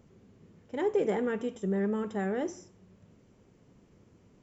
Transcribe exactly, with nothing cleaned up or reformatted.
can I take the M R T to Marymount Terrace